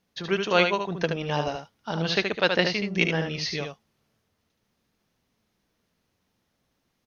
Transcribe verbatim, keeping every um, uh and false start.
fruits o aigua contaminada, a no ser que pateixin d'inanició.